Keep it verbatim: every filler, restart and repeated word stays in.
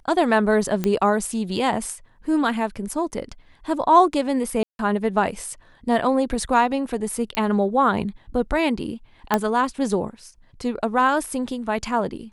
Other members of the R C V S, whom I have consulted, have all given the same kind of advice, not only prescribing for the sick animal wine, but brandy, as a last resource, to arouse sinking vitality.